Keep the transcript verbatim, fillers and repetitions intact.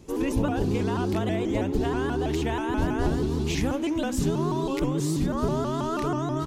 Trist perquè la parella t'ha deixat. Jo tinc la solució.